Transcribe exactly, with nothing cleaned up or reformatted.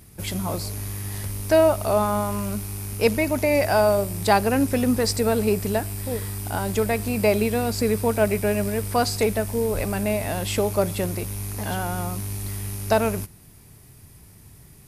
production house तो एबे गोटे जागरण फिल्म फेस्टिवल होता जोटा कि दिल्ली रो सिरीफोर्ट ऑडिटोरियम रे फर्स्ट एटा को माने शो करजंती तार